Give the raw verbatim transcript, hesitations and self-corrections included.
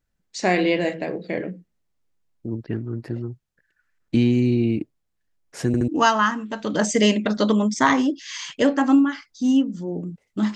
salir de este agujero. Não entendo, não entendo. E você O alarme para todo, a sirene para todo mundo sair. Eu estava no arquivo, no